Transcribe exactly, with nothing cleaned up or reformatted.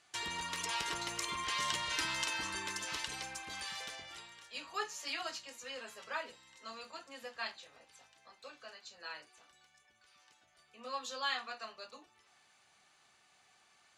И хоть все елочки свои разобрали, Новый год не заканчивается, он только начинается. И мы вам желаем в этом году